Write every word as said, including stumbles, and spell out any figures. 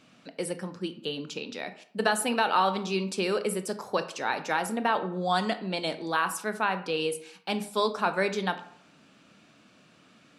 is a complete game changer. The best thing about Olive and June too is it's a quick dry. It dries in about one minute, lasts for five days, and full coverage in up